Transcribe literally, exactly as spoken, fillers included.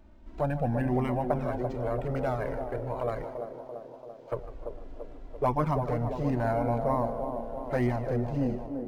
ตอนนี้ผมไม่รู้เลยว่าปัญหาจริงๆแล้วที่ไม่ได้เป็นเพราะอะไรเราก็ทำเต็มที่แล้วเราก็พยายามเต็มที่